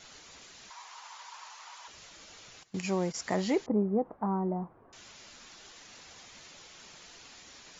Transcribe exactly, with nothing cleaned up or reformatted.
джой скажи привет аля